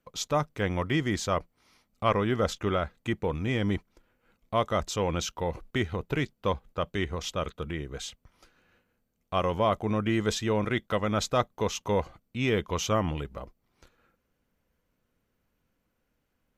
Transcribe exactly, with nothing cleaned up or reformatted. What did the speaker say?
Stakkengo divisa, Aro Jyväskylä, Kipon niemi, Akatsonesko, Piho tritto ta Piho starto dives. Aro vaakuno dives joon rikkavena stakkosko, Ieko samliba.